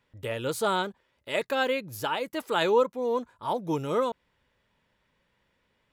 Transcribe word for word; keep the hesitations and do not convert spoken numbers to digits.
डॅलसांत एकार एक जायते फ्लायओव्हर पळोवन हांव गोंदळ्ळों.